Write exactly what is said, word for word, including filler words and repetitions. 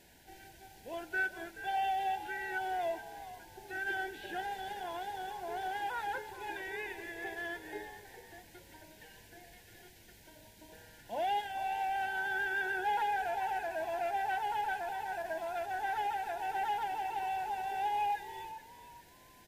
برده به باقی و دلم شاد کنید